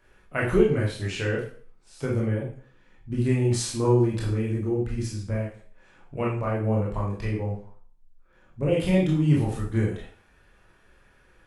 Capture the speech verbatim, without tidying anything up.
"I could, Master Sheriff," said the man, beginning slowly to lay the gold pieces back, one by one, upon the table. "But I can't do evil for good."